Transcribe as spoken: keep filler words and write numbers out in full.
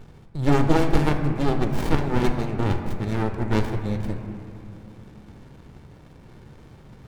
you're going to have to deal with some rising rates when you're a progressive yankee.